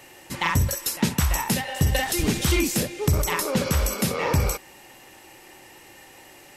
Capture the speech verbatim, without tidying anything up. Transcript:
That's what she said.